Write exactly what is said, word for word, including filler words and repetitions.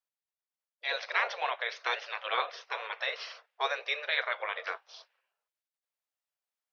Els grans monocristalls naturals, tanmateix, poden tindre irregularitats.